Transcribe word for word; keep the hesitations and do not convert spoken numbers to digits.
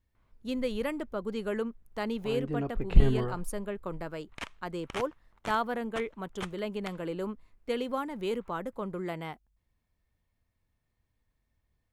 இந்த இரண்டு பகுதிகளும் தனி வேறுபட்ட புவியியல் அம்சங்கள் கொண்டவை, அதேபோல் தாவரங்கள் மற்றும் விலங்கினங்களிலும் தெளிவான வேறுபாடு கொண்டுள்ளன.